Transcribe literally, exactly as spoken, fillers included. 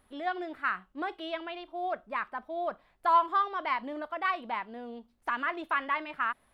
เรื่องนึงค่ะเมื่อกี้ยังไม่ได้พูดอยากจะพูดจองห้องมาแบบนึงแล้วก็ได้อีกแบบนึงสามารถรีฟันได้ไหมคะ